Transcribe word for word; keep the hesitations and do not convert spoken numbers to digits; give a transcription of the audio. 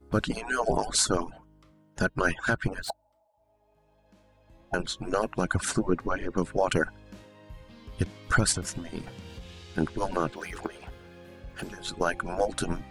But you know also that my happiness comes not like a fluid wave of water. It presseth me, and will not leave me, and is like molten